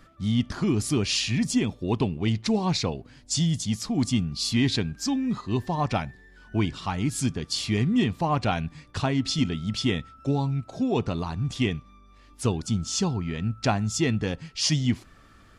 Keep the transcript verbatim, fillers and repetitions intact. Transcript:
以特色实践活动为抓手，积极促进学生综合发展，为孩子的全面发展开辟了一片广阔的蓝天。走进校园，展现的是一